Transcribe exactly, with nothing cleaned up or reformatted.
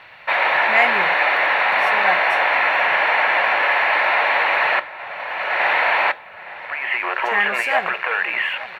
Menu. Select. Channel seven.